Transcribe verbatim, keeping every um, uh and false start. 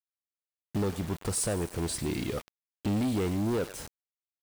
Ноги будто сами понесли ее. Лия, нет!